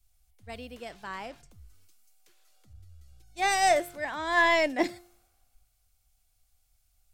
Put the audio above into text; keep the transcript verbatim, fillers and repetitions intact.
Ready to get vibed? Yes, we're on.